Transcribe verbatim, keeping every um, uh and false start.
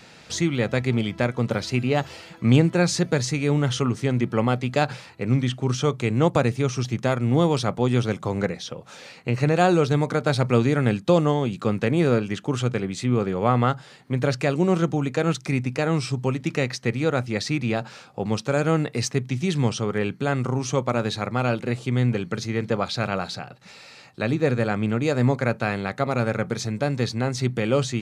Posible ataque militar contra Siria mientras se persigue una solución diplomática en un discurso que no pareció suscitar nuevos apoyos del Congreso. En general, los demócratas aplaudieron el tono y contenido del discurso televisivo de Obama, mientras que algunos republicanos criticaron su política exterior hacia Siria o mostraron escepticismo sobre el plan ruso para desarmar al régimen del presidente Bashar al-Assad. La líder de la minoría demócrata en la Cámara de Representantes, Nancy Pelosi,